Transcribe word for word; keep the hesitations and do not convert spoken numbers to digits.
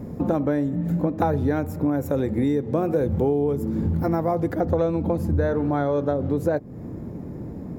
Também contagiantes com essa alegria, bandas boas. Carnaval de Catolé eu não considero o maior da, dos